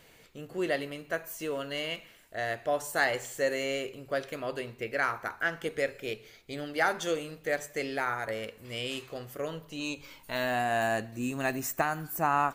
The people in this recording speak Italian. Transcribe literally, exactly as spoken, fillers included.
in cui l'alimentazione eh, possa essere in qualche modo integrata, anche perché in un viaggio interstellare nei confronti eh, di una distanza